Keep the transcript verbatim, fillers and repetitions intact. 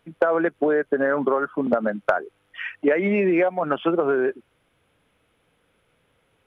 habitable puede tener un rol fundamental. Y ahí, digamos, nosotros... De,